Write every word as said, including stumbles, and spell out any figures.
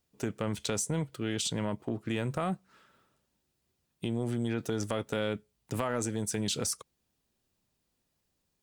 typem wczesnym, który jeszcze nie ma pół klienta i mówi mi, że to jest warte dwa razy więcej niż Escort.